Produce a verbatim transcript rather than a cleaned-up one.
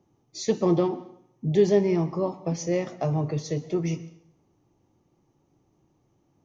Cependant, deux années encore passèrent avant que cet objectif